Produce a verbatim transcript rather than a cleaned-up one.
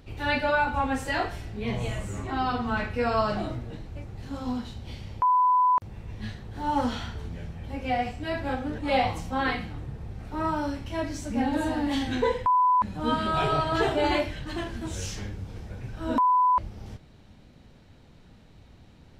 Can I go out by myself? Yes. Yes. Oh my god. Gosh. Oh. Okay, no problem. Yeah, it's fine. Oh, can I just look at this? Oh, okay.